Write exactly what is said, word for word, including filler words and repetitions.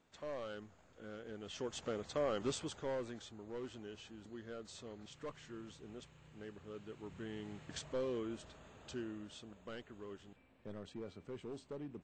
time uh, in a short span of time. This was causing some erosion issues. We had some structures in this neighborhood that were being exposed to some bank erosion. N R C S officials studied the